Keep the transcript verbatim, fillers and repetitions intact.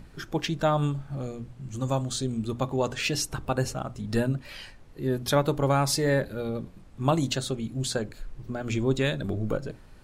Už počítám, znova musím zopakovat, šestadesátý den. Třeba to pro vás je malý časový úsek v mém životě, nebo vůbec